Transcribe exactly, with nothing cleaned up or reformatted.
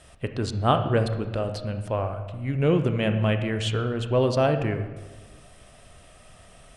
It does not rest with Dodson and Fogg. You know the men, my dear sir, as well as I do.